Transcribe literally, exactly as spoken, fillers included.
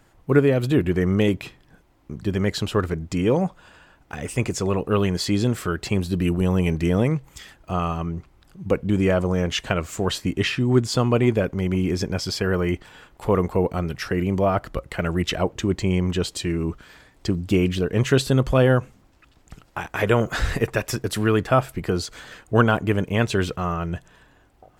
What do the Avs do? Do they make do they make some sort of a deal? I think it's a little early in the season for teams to be wheeling and dealing. Um, but do the Avalanche kind of force the issue with somebody that maybe isn't necessarily quote unquote on the trading block, but kind of reach out to a team just to to gauge their interest in a player? I, I don't. It, that's it's really tough because we're not given answers on